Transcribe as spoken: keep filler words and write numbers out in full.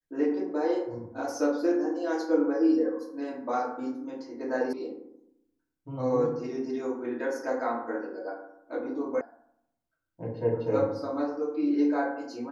लेकिन भाई अ, सबसे धनी आजकल वही है। उसने बाद बीच में ठेकेदारी की और हम्म। धीरे धीरे वो बिल्डर्स का काम करने लगा। अभी तो बड़ा, अच्छा अच्छा। मतलब समझ लो कि एक आदमी जीवन